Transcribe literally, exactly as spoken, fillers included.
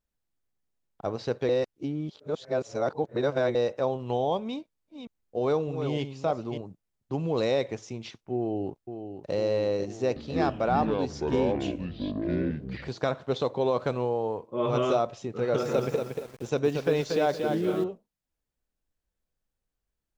Aí você pega e cara, será que o ovelha velha é, é o nome ou é um nick, sabe? Do, do moleque, assim, tipo é, Zequinha Brabo do skate. Que os caras que o pessoal coloca no, no uhum. WhatsApp, assim, tá ligado? Você saber, saber, saber diferenciar aquilo